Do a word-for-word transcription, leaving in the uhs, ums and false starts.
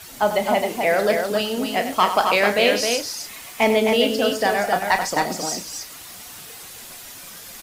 of the Heavy Airlift Wing at Papa Air Base and the NATO Center of Excellence.